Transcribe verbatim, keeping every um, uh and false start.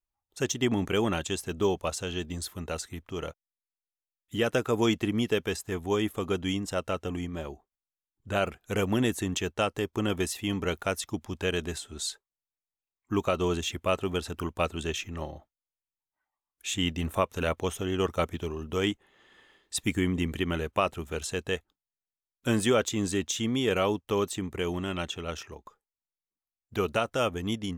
Să citim împreună aceste două pasaje din Sfânta Scriptură. Iată că voi trimite peste voi făgăduința Tatălui meu, dar rămâneți în cetate până veți fi îmbrăcați cu putere de sus. Luca douăzeci și patru, versetul patruzeci și nouă. Și din Faptele Apostolilor, capitolul doi, spicuim din primele patru versete, în ziua cincizecimii erau toți împreună în același loc. Deodată a venit din